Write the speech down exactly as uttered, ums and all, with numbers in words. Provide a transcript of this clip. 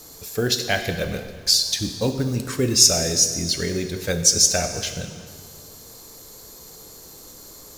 the first academics to openly criticize the Israeli defense establishment.